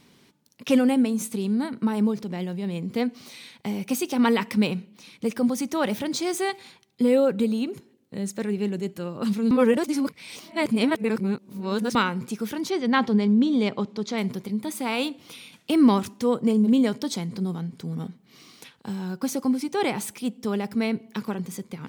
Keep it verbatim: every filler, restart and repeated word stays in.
che non è mainstream, ma è molto bello ovviamente, eh, che si chiama L'Acmé, del compositore francese Léo Delibes, eh, spero di averlo detto, romantico francese, nato nel milleottocentotrentasei e morto nel milleottocentonovantuno. Uh, questo compositore ha scritto L'Acmé a quarantasette anni.